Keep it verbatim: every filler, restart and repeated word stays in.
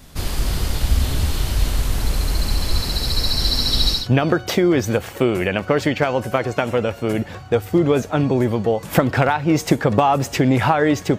Number two is the food, and of course we traveled to Pakistan for the food. The food was unbelievable. From karahis to kebabs to niharis to